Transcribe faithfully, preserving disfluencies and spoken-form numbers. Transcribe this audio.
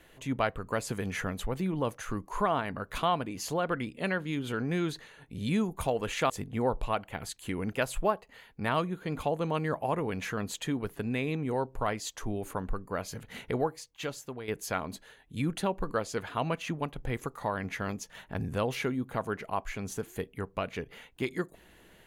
To you by Progressive Insurance. Whether you love true crime or comedy, celebrity interviews or news, you call the shots in your podcast queue. And guess what? Now you can call them on your auto insurance too with the Name Your Price tool from Progressive. It works just the way it sounds. You tell Progressive how much you want to pay for car insurance, and they'll show you coverage options that fit your budget. Get your